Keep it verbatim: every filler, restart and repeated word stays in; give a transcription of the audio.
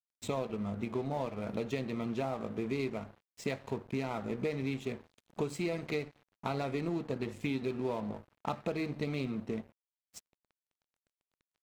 Sodoma, di Gomorra, la gente mangiava, beveva, si accoppiava. Ebbene dice, così anche alla venuta del Figlio dell'uomo, apparentemente